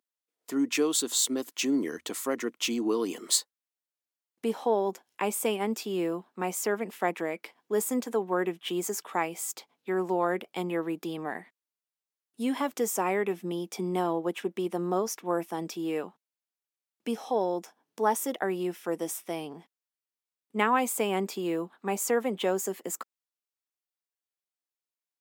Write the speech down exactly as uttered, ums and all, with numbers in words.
through Joseph Smith Junior to Frederick G. Williams. Behold, I say unto you, my servant Frederick, listen to the word of Jesus Christ, your Lord and your Redeemer. You have desired of me to know which would be the most worth unto you. Behold, blessed are you for this thing. Now I say unto you, my servant Joseph is